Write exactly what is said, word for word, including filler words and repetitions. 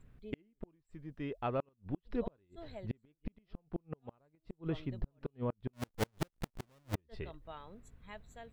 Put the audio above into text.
এই পরিস্থিতিতে আদালত বুঝতে পারে যে ব্যক্তিটি সম্পূর্ণ মারা গেছে বলে সিদ্ধান্ত নেওয়ার জন্য পর্যাপ্ত প্রমাণ রয়েছে।